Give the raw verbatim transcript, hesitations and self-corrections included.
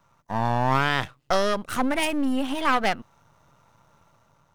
อ๋อ เออ เขาไม่ได้มีให้เราแบบ